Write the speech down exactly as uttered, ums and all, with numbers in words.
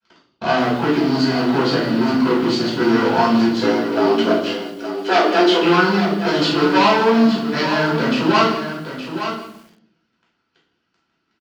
Uh, quick and easy, of course, I can repurpose this video on YouTube now on Twitch. So, thanks for joining, thanks for following, and thanks for watching.